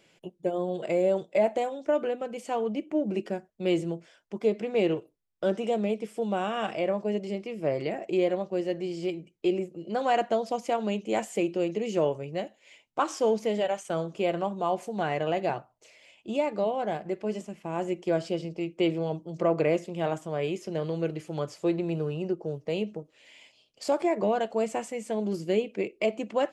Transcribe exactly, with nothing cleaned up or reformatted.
Então, é, um- é até um problema de saúde pública mesmo. Porque, primeiro, antigamente fumar era uma coisa de gente velha e era uma coisa de gente. Ele não era tão socialmente aceito entre os jovens, né? Passou-se a geração que era normal fumar, era legal. E agora, depois dessa fase, que eu acho que a gente teve um, um progresso em relação a isso, né? O número de fumantes foi diminuindo com o tempo. Só que agora, com essa ascensão dos vape, é tipo, é